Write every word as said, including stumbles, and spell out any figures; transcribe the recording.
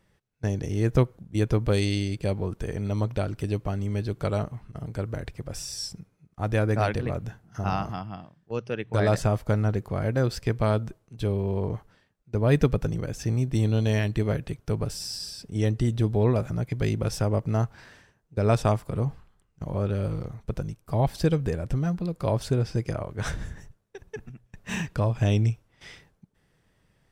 नहीं नहीं ये तो ये तो भाई क्या बोलते हैं, नमक डाल के जो पानी में जो करा घर बैठ के बस आधे आधे घंटे बाद, हाँ हाँ हाँ वो तो रिक्वायर्ड, गला साफ करना रिक्वायर्ड है। उसके बाद जो दवाई तो पता नहीं वैसे नहीं दी इन्होंने, एंटीबायोटिक तो बस ई एन टी जो बोल रहा था ना कि भाई बस आप अपना गला साफ करो, और पता नहीं कॉफ सिरप दे रहा था। मैं बोला कॉफ सिरप से क्या होगा कॉफ है ही नहीं।